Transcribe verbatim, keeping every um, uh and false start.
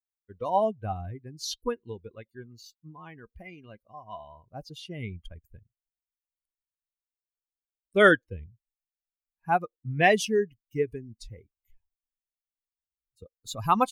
Your dog died, and squint a little bit like you're in minor pain, like, oh, that's a shame type thing. Third thing, have a measured give and take. So, so how much